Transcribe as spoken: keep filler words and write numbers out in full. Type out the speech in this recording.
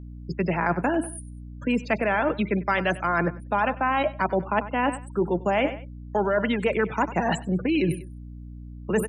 It's good to have with us. Please check it out. You can find us on Spotify, Apple Podcasts, Google Play, or wherever you get your podcasts. And please